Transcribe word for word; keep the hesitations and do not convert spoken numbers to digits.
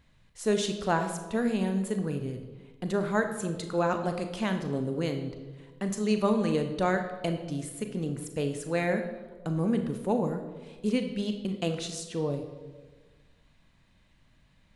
So she clasped her hands and waited, and her heart seemed to go out like a candle in the wind, and to leave only a dark, empty, sickening space where, a moment before, it had beat in anxious joy.